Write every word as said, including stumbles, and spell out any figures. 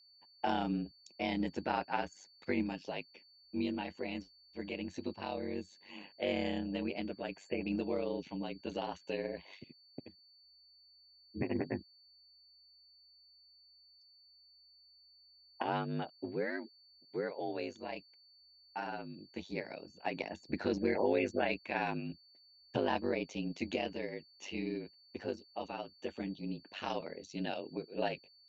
Um, and it's about us pretty much like me and my friends were getting superpowers, and then we end up like saving the world from like disaster. Um, we're we're always like um the heroes, I guess, because we're always like um collaborating together to because of our different unique powers, you know. We're like